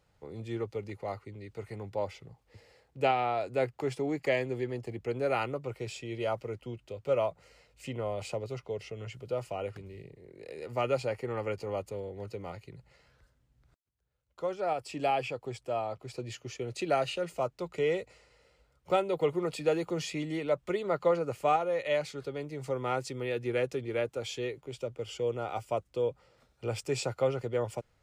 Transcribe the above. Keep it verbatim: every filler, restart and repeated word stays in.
in giro per di qua, quindi perché non possono. Da, da questo weekend ovviamente riprenderanno perché si riapre tutto, però fino a sabato scorso non si poteva fare, quindi va da sé che non avrei trovato molte macchine. Cosa ci lascia questa, questa discussione? Ci lascia il fatto che quando qualcuno ci dà dei consigli, la prima cosa da fare è assolutamente informarci in maniera diretta o indiretta se questa persona ha fatto la stessa cosa che abbiamo fatto.